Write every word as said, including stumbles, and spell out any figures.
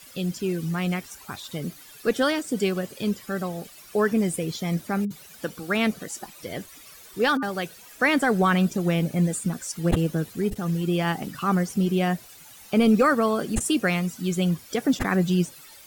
into my next question, which really has to do with internal organization from the brand perspective. We all know, like, brands are wanting to win in this next wave of retail media and commerce media. And in your role, you see brands using different strategies